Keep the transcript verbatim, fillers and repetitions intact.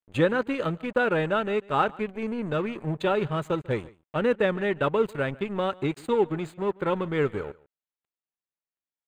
જેનાથી અંકિતા રૈનાને કારકિર્દીની નવી ઊંચાઈ હાંસલ થઈ અને તેમણે ડબલ્સ રેન્કિંગમાં એકસો ઓગણીસમો ક્રમ મેળવ્યો.